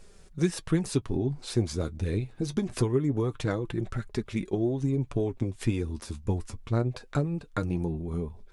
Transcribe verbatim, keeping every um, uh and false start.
This principle, since that day, has been thoroughly worked out in practically all the important fields of both the plant and animal world.